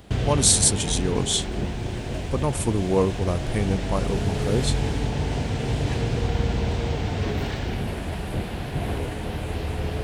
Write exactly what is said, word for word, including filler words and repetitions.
Modesty such as yours, but not for the world will I paint it by open praise.